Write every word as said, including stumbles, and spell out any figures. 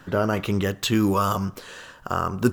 done, I can get to um, um, the